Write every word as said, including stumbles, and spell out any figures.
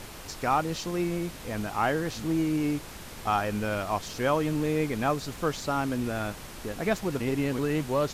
Scottish League and the Irish League uh, and the Australian League, and that was the first time in the, yeah, I guess what the Canadian League was